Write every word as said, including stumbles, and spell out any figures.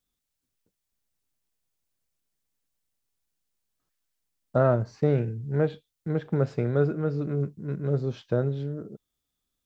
Ah, sim, mas, mas como assim? Mas, mas, mas os stands.